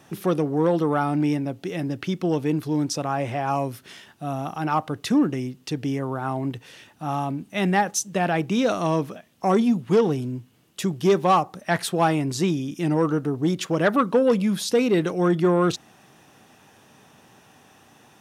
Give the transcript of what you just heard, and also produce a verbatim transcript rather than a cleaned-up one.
for the world around me and the and the people of influence that I have uh, an opportunity to be around. Um, and that's that idea of, are you willing to give up X, Y, and Z in order to reach whatever goal you've stated or yours?